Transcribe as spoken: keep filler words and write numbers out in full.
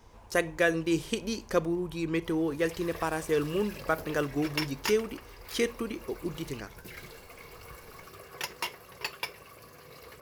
caggal nde heɗi kabaruji météo yaltine paracel mum batgal gobuji kewɗi cettuɗi o udditi ngal